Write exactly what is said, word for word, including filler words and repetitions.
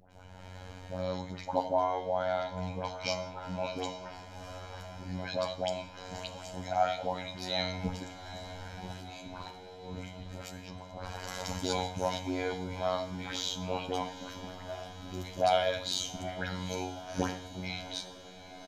So from here we have this motor with tires, remote, meat,